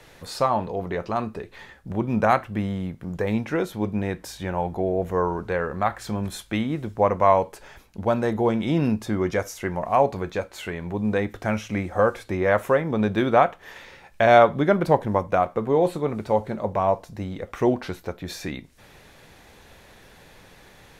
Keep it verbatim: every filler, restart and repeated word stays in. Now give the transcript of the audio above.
sound over the Atlantic. Wouldn't that be dangerous? Wouldn't it, you know, go over their maximum speed? What about when they're going into a jet stream or out of a jet stream? Wouldn't they potentially hurt the airframe when they do that? Uh, we're going to be talking about that, but we're also going to be talking about the approaches that you see.